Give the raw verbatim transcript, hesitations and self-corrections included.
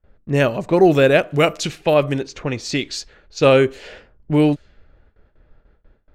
Now, I've got all that out. We're up to five minutes twenty-six. So we'll